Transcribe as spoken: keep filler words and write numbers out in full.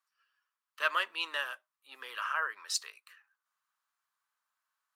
That might mean that you made a hiring mistake.